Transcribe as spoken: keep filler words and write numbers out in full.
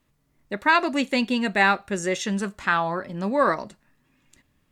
They're probably thinking about positions of power in the world.